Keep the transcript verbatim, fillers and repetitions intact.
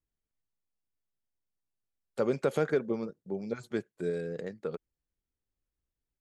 طب انت فاكر بمن- بمناسبة آه، انت